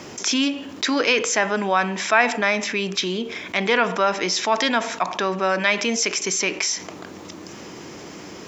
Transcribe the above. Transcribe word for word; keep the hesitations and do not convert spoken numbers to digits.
T two eight seven one five nine three G and date of birth is fourteen of October nineteen sixty-six.